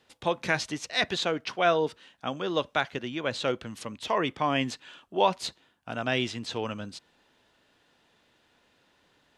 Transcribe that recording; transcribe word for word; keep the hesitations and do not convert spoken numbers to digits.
podcast. It's episode twelve, and we'll look back at the U S Open from Torrey Pines. What an amazing tournament.